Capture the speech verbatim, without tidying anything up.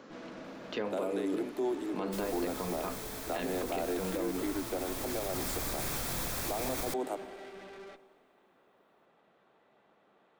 나라의 이름도 읽는 줄 몰랐지만 남의 말에 귀를 기울일 자는 현명함이 있었다. 막막하고 답